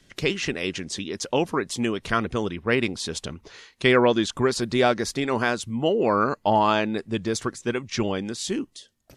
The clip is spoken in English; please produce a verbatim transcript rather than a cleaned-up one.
Education Agency. It's over its new accountability rating system. K R L D's Carissa D'Agostino has more on the districts that have joined the suit.